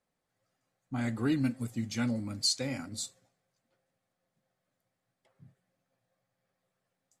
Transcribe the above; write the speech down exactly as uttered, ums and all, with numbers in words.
My agreement with you gentlemen stands.